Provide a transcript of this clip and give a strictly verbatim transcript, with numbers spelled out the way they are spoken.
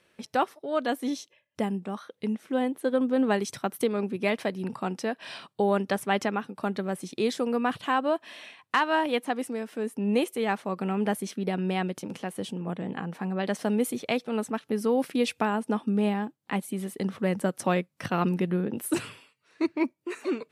Ich bin doch froh, dass ich dann doch Influencerin bin, weil ich trotzdem irgendwie Geld verdienen konnte und das weitermachen konnte, was ich eh schon gemacht habe. Aber jetzt habe ich es mir fürs nächste Jahr vorgenommen, dass ich wieder mehr mit dem klassischen Modeln anfange, weil das vermisse ich echt und das macht mir so viel Spaß, noch mehr als dieses Influencer-Zeug-Kram-Gedöns.